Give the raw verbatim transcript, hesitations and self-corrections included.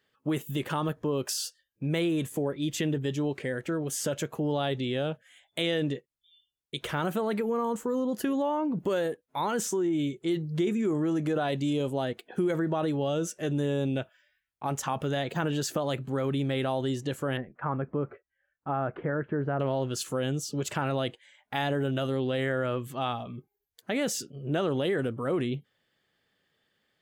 with the comic books made for each individual character was such a cool idea, and it kind of felt like it went on for a little too long, but honestly, it gave you a really good idea of like who everybody was, and then on top of that, it kind of just felt like Brody made all these different comic book uh, characters out of all of his friends, which kind of like added another layer of, um, I guess, another layer to Brody.